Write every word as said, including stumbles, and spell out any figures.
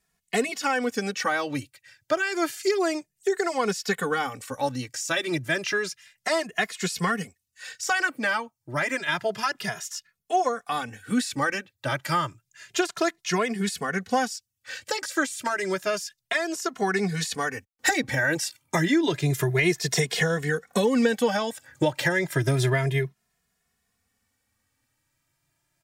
anytime within the trial week, but I have a feeling you're going to want to stick around for all the exciting adventures and extra smarting. Sign up now right in Apple Podcasts or on who smarted dot com. Just click Join Who Smarted Plus. Thanks for smarting with us and supporting Who Smarted. Hey parents, are you looking for ways to take care of your own mental health while caring for those around you?